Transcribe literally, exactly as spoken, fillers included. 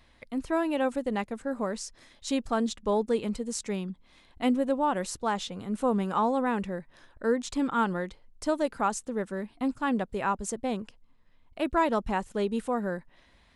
and throwing it over the neck of her horse, she plunged boldly into the stream, and with the water splashing and foaming all around her, urged him onward till they crossed the river and climbed up the opposite bank. A bridle path lay before her,